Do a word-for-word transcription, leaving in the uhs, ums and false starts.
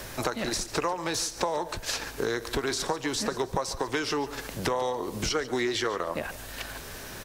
Taki Nie. stromy stok, który schodził z tego płaskowyżu do brzegu jeziora.